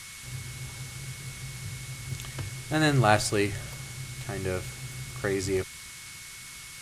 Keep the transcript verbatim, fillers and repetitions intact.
And then lastly, kind of crazy,